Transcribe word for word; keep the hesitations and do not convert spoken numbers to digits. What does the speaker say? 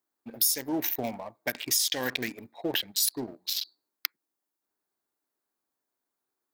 of several former but historically important schools.